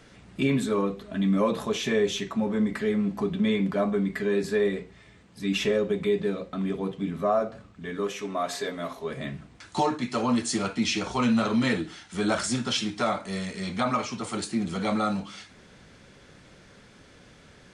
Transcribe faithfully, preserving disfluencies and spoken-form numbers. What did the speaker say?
עם זאת, אני מאוד חושש שכמו במקרים קודמים, גם במקרה זה, זה יישאר בגדר אמירות בלבד, ללא שום מעשה מאחוריהן. כל פתרון יצירתי שיכול לנרמל ולהחזיר את השליטה גם לרשות הפלסטינית וגם לנו